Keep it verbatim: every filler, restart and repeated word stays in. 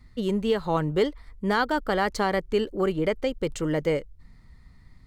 இந்திய ஹார்ன்பில் நாகா கலாச்சாரத்தில் ஒரு இடத்தைப் பெற்றுள்ளது.